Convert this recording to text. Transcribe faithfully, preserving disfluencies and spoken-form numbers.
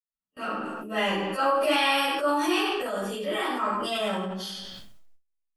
Ngọt và câu ca, câu hát đồ thì rất là ngọt ngào.